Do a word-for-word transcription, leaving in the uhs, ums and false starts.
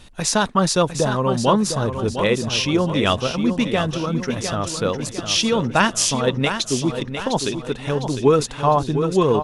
I sat myself down on one side of the bed and she on the other, and we began to undress ourselves, but she on that side next the wicked closet that held the worst heart in the world.